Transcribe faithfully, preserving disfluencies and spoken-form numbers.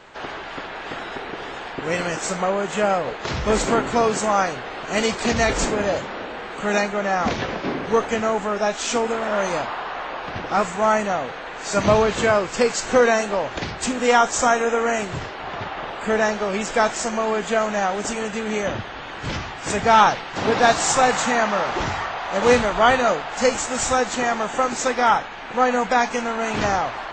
Wait a minute, Samoa Joe goes for a clothesline, and he connects with it. Kurt Angle now working over that shoulder area of Rhino. Samoa Joe takes Kurt Angle to the outside of the ring. Kurt Angle, he's got Samoa Joe now. What's he going to do here? Sagat with that sledgehammer. And wait a minute, Rhino takes the sledgehammer from Sagat. Rhino back in the ring now.